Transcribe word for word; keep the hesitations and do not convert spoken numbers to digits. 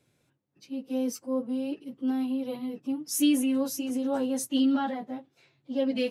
ठीक है, इसको भी इतना ही रहने देती हूँ। सी zero C zero I S तीन बार रहता है। ठीक है, अभी देख